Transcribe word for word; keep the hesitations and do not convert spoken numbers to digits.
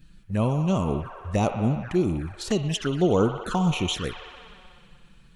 "No, no, that won't do," said Mister Lord cautiously.